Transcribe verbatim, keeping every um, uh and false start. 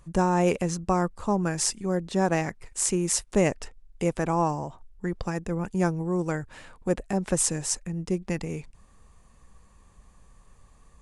Die as Bar Comus, your Jeddak, sees fit, if at all," replied the young ruler with emphasis and dignity.